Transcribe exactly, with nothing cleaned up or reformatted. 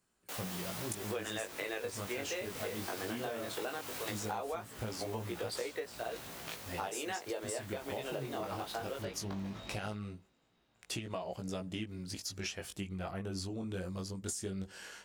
Bueno, en, la, en el recipiente, eh, al menos en la venezolana, tú pones agua, un poquito de aceite, sal, harina y a medida que vas metiendo la harina vas amasando el aceite. Thema auch in seinem Leben sich zu beschäftigen. Der eine Sohn, der immer so ein bisschen